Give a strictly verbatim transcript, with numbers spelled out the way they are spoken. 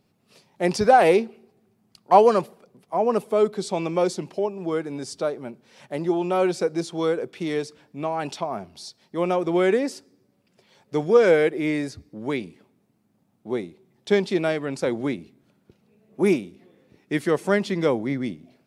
And today, I want to I want to focus on the most important word in this statement. And you will notice that this word appears nine times. You want to know what the word is? The word is we. We. Turn to your neighbor and say we. We. If you're French, you can go oui, oui.